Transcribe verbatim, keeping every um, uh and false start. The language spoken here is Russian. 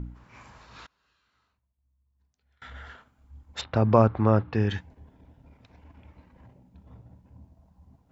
Стабат Матер.